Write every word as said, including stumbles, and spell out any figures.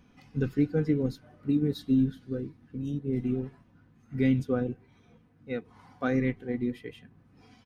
The frequency was previously used by Free Radio Gainesville, a pirate radio station.